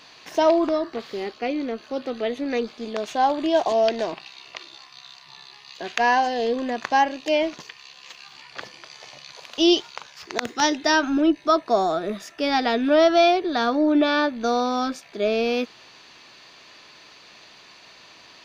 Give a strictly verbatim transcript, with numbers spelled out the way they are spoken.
sauro, porque acá hay una foto, parece un anquilosaurio o no. Acá hay una parque. Y nos falta muy poco. Nos queda la nueve, la una, dos, tres,